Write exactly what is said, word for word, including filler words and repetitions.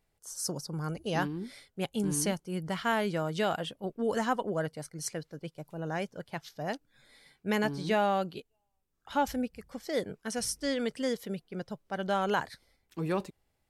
så som han är. Mm. Men jag inser mm. att det är det här jag gör. Och, och det här var året jag skulle sluta dricka Cola Light och kaffe. Men att mm. jag har för mycket koffein. Alltså jag styr mitt liv för mycket med toppar och dalar. Och jag tycker